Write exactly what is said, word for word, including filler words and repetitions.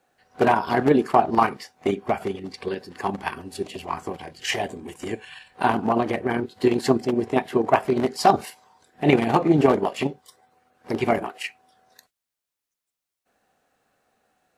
But I, I really quite liked the graphene intercalated compounds, which is why I thought I'd share them with you um, while I get round to doing something with the actual graphene itself. Anyway, I hope you enjoyed watching. Thank you very much.